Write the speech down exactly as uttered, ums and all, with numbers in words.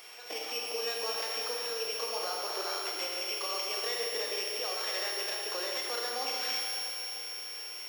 Circula con tráfico fluido y cómodo, afortunadamente. Y como siempre, desde la Dirección General de Tráfico les recordamos